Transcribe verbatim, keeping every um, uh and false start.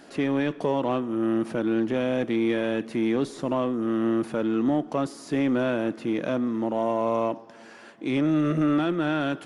وقرا فالجاريات يسرا فالمقسمات أمرا إنما